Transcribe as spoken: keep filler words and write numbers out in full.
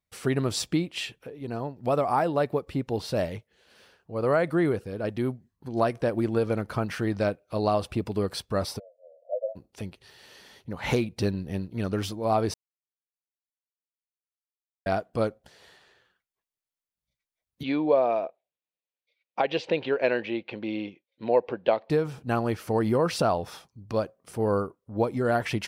freedom of speech, you know, whether I like what people say, whether I agree with it, I do like that we live in a country that allows people to express their, I don't think, you know, hate and, and, you know, there's obviously that, but you, uh, I just think your energy can be more productive, not only for yourself, but for what you're actually